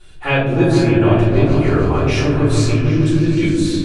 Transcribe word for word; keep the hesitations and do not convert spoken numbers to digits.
Had Livesey not been here, I should have seen you to the deuce.